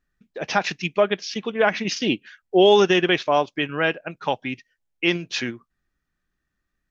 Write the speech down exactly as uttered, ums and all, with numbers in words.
attach a debugger to S Q L, you actually see all the database files being read and copied into